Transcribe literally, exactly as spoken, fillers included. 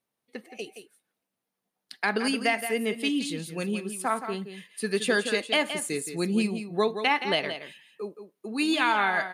the faith. I believe, I believe that's, that's in Ephesians, Ephesians when he was talking to the church, church at Ephesus, when he wrote, wrote that letter. letter. We are